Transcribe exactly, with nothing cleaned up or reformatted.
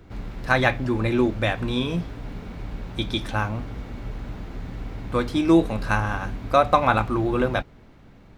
ถ้าอยากอยู่ในลูปแบบนี้อีกกี่ครั้งโดยที่ลูกของทาก็ต้องมารับรู้เรื่องแบบ